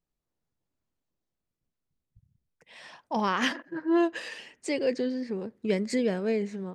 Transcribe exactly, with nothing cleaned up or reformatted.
哇，这个就是什么原汁原味是吗？